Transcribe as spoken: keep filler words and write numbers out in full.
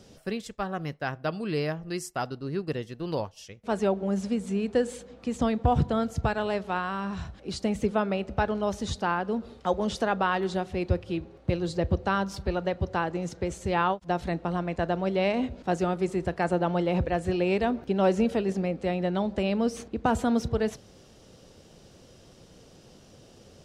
Frente Parlamentar da Mulher no estado do Rio Grande do Norte. Fazer algumas visitas que são importantes para levar extensivamente para o nosso estado alguns trabalhos já feitos aqui pelos deputados, pela deputada em especial da Frente Parlamentar da Mulher, fazer uma visita à Casa da Mulher Brasileira, que nós infelizmente ainda não temos, e passamos por esse